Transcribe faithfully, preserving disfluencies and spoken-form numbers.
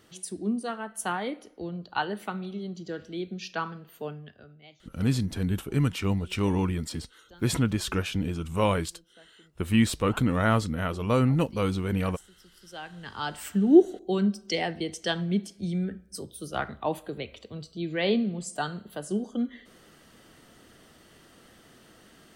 Zu unserer Zeit und alle Familien, die dort leben, stammen von äh, Märchen. And is intended for immature, mature audiences. Listener discretion is advised. The views spoken are ours and ours alone, not those of any other. Das ist sozusagen eine Art Fluch und der wird dann mit ihm sozusagen aufgeweckt. Und die Rain muss dann versuchen,